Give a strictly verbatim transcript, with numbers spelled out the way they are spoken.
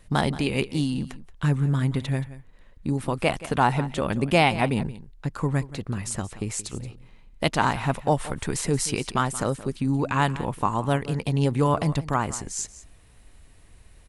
My dear Eve, I reminded her. You forget that I have joined the gang. I mean, I corrected myself hastily. That I have offered to associate myself with you and your father in any of your enterprises.